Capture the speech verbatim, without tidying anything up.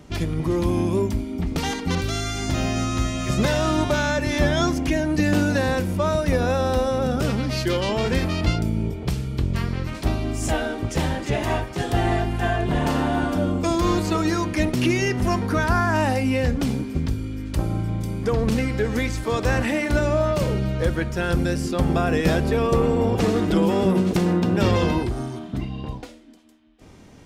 Can grow, 'cause nobody else can do that for you, shorty. Sometimes you have to laugh out loud. Ooh, so you can keep from crying. Don't need to reach for that halo every time there's somebody at your door. No.